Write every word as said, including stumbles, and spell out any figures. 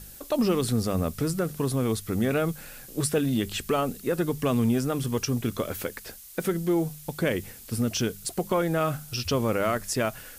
Dobrze rozwiązana. Prezydent porozmawiał z premierem, ustalili jakiś plan. Ja tego planu nie znam, zobaczyłem tylko efekt. Efekt był okej, to znaczy spokojna, rzeczowa reakcja.